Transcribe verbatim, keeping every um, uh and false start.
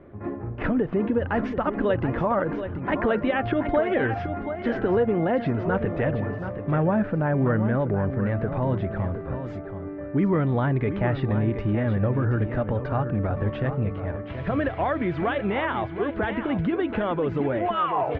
Come to think of it, I've stopped collecting cards. I collect the actual players. Just the living legends, not the dead ones. My wife and I were in Melbourne for an anthropology con. We were in line to get cash at an A T M and overheard a couple talking about their checking account. Come into Arby's right now. We're practically giving combos away. Wow.